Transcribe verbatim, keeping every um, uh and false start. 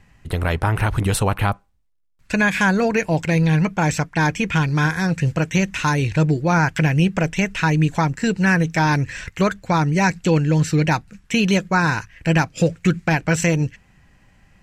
อย่างไรบ้างครับคุณยศวัฒน์ครับธนาคารโลกได้ออกรายงานเมื่อปลายสัปดาห์ที่ผ่านมาอ้างถึงประเทศไทยระบุว่าขณะนี้ประเทศไทยมีความคืบหน้าในการลดความยากจนลงสู่ระดับที่เรียกว่าระดับ หกจุดแปดเปอร์เซ็นต์